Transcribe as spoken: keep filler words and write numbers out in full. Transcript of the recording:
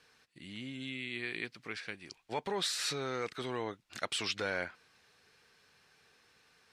И это происходило. Вопрос, от которого, обсуждая